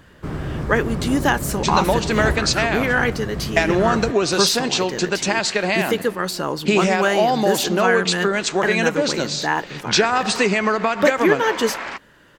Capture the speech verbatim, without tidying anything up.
Right, we do that so often. That most Americans have. Career identity and one that was essential to the task at hand. We think of ourselves one way in this environment. He had almost no experience working in a business. Jobs to him are about government. But you're not just